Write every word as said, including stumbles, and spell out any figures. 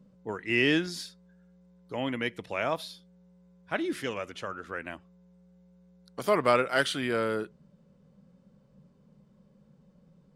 or is going to make the playoffs. How do you feel about the Chargers right now? I thought about it. Actually, uh,